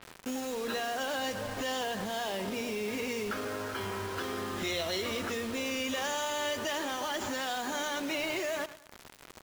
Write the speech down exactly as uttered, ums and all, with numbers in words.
مولى التهاني في عيد ميلاده عساها مية